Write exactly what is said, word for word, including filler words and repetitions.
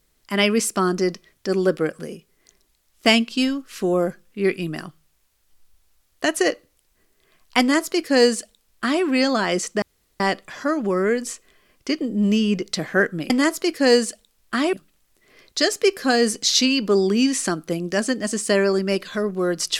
And I responded deliberately, "Thank you for your email." That's it. And that's because I realized that, that her words didn't need to hurt me. And that's because I, just because she believes something doesn't necessarily make her words true.